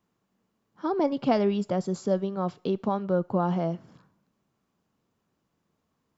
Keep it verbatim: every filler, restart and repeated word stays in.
how many calories does a serving of Apom Berkuah have